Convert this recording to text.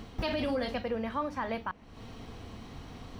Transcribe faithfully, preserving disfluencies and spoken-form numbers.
แกไปดูเลยแกไปดูในห้องฉันเลยปะ